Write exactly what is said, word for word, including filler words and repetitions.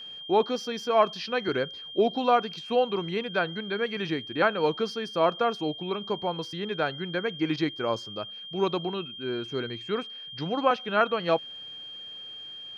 Vaka sayısı artışına göre okullardaki son durum yeniden gündeme gelecektir. Yani vaka sayısı artarsa okulların kapanması yeniden gündeme gelecektir aslında. Burada bunu e, söylemek istiyoruz. Cumhurbaşkanı Erdoğan yaptığı